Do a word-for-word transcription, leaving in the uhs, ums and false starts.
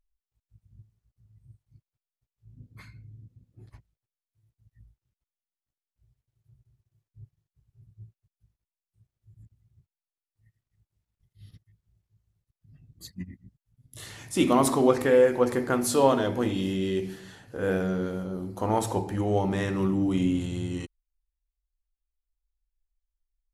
Sì. Sì, conosco qualche, qualche canzone, poi eh, conosco più o meno lui